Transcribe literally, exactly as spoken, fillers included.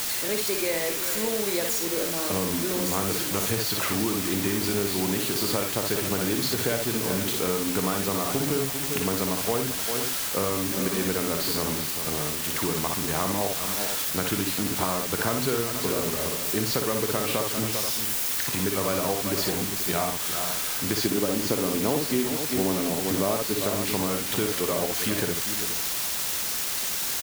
richtige Crew jetzt, wo du immer ähm, los meine, eine feste Crew in, in dem Sinne so nicht. Es ist halt tatsächlich meine Lebensgefährtin und ähm, gemeinsamer Kumpel, gemeinsamer Freund, ähm, mit dem wir dann zusammen äh, die Touren machen. Wir haben auch natürlich ein paar Bekannte oder, oder Instagram-Bekanntschaften, die mittlerweile auch ein bisschen, ja, ein bisschen über Instagram hinausgehen, wo man dann auch privat sich dann schon mal trifft oder auch viel trifft.